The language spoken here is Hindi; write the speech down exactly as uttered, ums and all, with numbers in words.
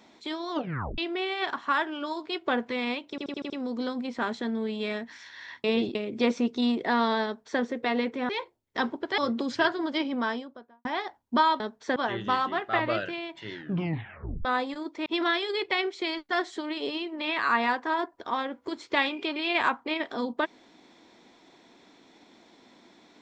जो में हर लोग ही पढ़ते हैं कि, कि, कि मुगलों की शासन हुई है। ये जैसे कि आ, सबसे पहले थे, आपको पता है, दूसरा तो मुझे हुमायूं पता है, बाबर जी, जी, जी, बाबर पहले बाबर थे, जी। हुमायूं थे। हुमायूं के टाइम शेरशाह सूरी ने आया था और कुछ टाइम के लिए अपने ऊपर